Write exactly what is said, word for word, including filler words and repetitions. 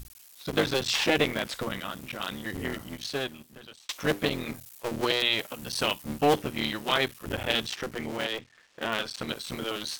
So there's a shedding that's going on, John. You're, you're, you said there's a stripping away of the self. And both of you, your wife or the head, stripping away uh, some, some of those